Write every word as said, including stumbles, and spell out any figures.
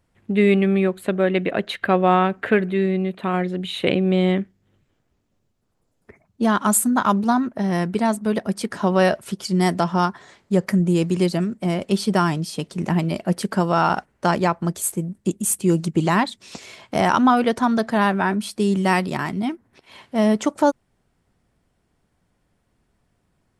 Düğünü mü yoksa böyle bir açık hava, kır düğünü tarzı bir şey mi? Ya aslında ablam e, biraz böyle açık hava fikrine daha yakın diyebilirim. E, eşi de aynı şekilde hani açık havada yapmak iste- istiyor gibiler. E, ama öyle tam da karar vermiş değiller yani. E, çok fazla